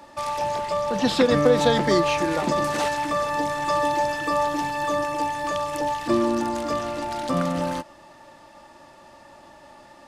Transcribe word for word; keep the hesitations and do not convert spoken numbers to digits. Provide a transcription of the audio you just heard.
Oggi si è ripresa i pesci là.